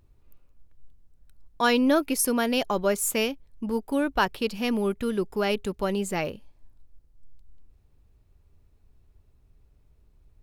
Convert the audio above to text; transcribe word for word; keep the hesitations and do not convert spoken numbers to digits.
অন্য কিছুমানে অৱশ্যে বুকুৰ পাখিতহে মূৰটো লুকুৱাই টোপনি যায়।